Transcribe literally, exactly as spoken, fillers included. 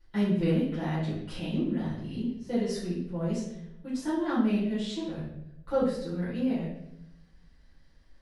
"I'm very glad you came, Ratty," said a sweet voice, which somehow made her shiver, close to her ear.